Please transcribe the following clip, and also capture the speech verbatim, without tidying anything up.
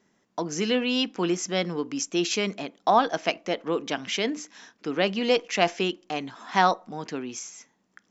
auxiliary policemen will be stationed at all affected road junctions to regulate traffic and help motorists